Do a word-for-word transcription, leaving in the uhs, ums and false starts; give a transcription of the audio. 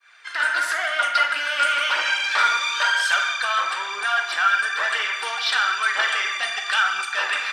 सबका पूरा ध्यान धरे वो शाम ढले तक काम करे